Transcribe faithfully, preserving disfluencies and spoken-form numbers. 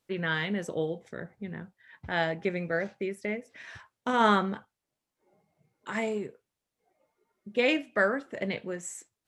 fifty-nine is old for, you know, uh, giving birth these days. Um, I gave birth and it was